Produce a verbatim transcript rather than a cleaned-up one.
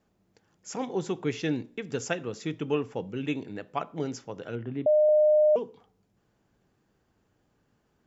Some also question if the site was suitable for building in apartments for the elderly group.